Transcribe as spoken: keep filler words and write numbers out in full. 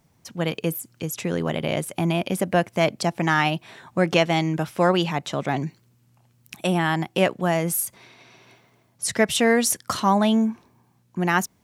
what it is is truly what it is. And it is a book that Jeff and I were given before we had children. And it was Scripture's calling. When I was